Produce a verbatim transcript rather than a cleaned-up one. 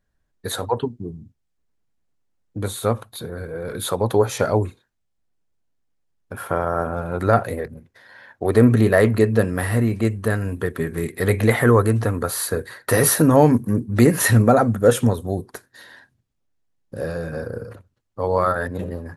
اصاباته بالظبط، آه، اصاباته وحشه قوي. فلا يعني، وديمبلي لعيب جدا، مهاري جدا، ب- ب- ب- رجليه حلوه جدا، بس تحس ان هو م- بينزل الملعب مبيبقاش مظبوط. آه، هو يعني